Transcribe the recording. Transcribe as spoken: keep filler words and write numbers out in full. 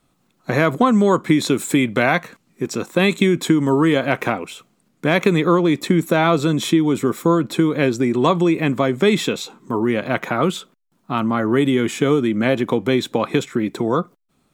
I have one more piece of feedback. It's a thank you to Maria Eckhouse. Back in the early two thousands, she was referred to as the lovely and vivacious Maria Eckhouse on my radio show, The Magical Baseball History Tour.